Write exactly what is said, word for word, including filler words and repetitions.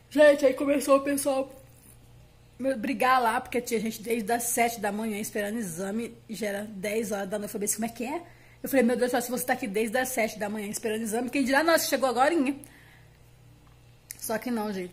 Gente, aí começou o pessoal brigar lá, porque tinha gente desde as sete da manhã esperando exame, e já era dez horas da noite. Eu falei, como é que é? Eu falei, meu Deus, se você tá aqui desde as sete da manhã esperando exame, quem dirá, nossa, chegou agorinha. Só que não, gente.